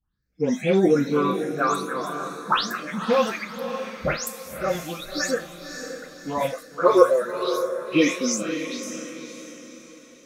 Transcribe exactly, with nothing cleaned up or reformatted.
from Ellenberg dot com. Comes with from cover artist Jason Lee.